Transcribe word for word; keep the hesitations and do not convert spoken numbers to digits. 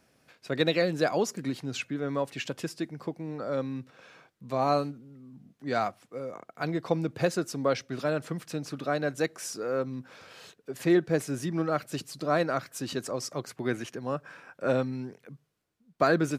Es war generell ein sehr ausgeglichenes Spiel, wenn wir auf die Statistiken gucken. Ähm, waren ja äh, angekommene Pässe zum Beispiel dreihundertfünfzehn zu dreihundertsechs, ähm, Fehlpässe siebenundachtzig zu dreiundachtzig, jetzt aus Augsburger Sicht immer. Ähm, Ballbesitz